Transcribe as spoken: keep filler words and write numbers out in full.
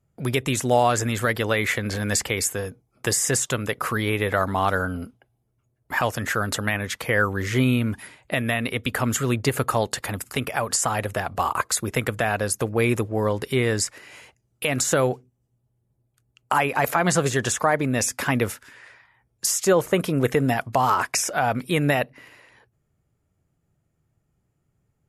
we get these laws and these regulations, and in this case, the the system that created our modern health insurance or managed care regime, and then it becomes really difficult to kind of think outside of that box. We think of that as the way the world is. And so I, I find myself, as you're describing this, kind of still thinking within that box, um, in that